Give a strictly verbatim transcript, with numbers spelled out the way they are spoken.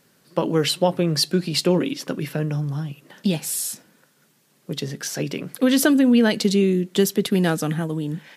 But we're swapping spooky stories that we found online. Yes. Which is exciting. Which is something we like to do just between us on Halloween.